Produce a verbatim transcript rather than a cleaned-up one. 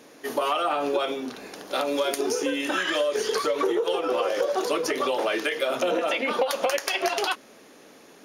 罷啦，幸運幸運是呢個上天安排所剩落嚟的啊！